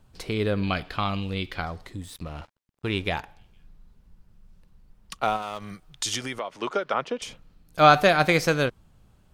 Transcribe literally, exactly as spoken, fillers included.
Tatum, Mike Conley, Kyle Kuzma. Who do you got? Um, did you leave off Luka Doncic? Oh, I think I think I said that.